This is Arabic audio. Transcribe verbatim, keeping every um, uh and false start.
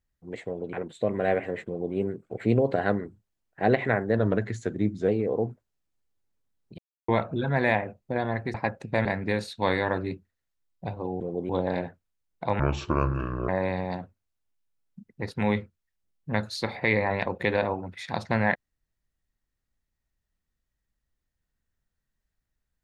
مش موجودين على مستوى الملاعب، احنا مش موجودين. وفي نقطة أهم، هل احنا عندنا مراكز تدريب زي أوروبا؟ هو لا ملاعب ولا مراكز حتى، فاهم الأندية الصغيرة دي أو موجودين. أو مثلا آه، اسمه إيه، مراكز صحية يعني أو كده، أو مفيش أصلا